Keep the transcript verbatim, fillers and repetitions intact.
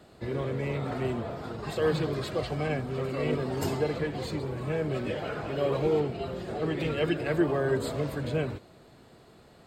You know what I mean? I mean, Mister Irsay was a special man, you know what I mean? And we dedicated the season to him, and, you know, the whole, everything, everything, everywhere, it's win for Jim.